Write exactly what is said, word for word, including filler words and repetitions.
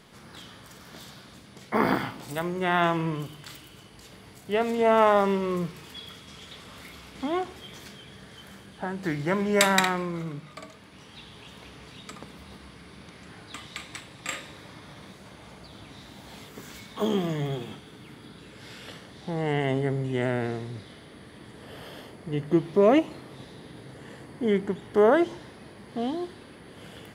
Nhâm nhâm. Nhâm nhâm. 응? 산들 냠냠. 냠냠. You good boy? You good boy? 응?